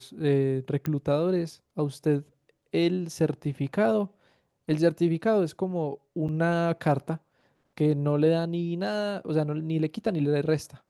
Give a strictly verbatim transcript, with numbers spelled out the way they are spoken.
eh, reclutadores a usted el certificado. El certificado es como una carta que no le da ni nada, o sea, no, ni le quita ni le resta.